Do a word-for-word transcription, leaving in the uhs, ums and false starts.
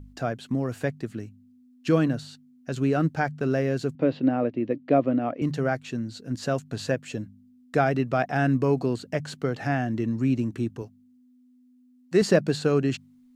types more effectively. Join us as we unpack the layers of personality that govern our interactions and self-perception, guided by Anne Bogle's expert hand in reading people. This episode is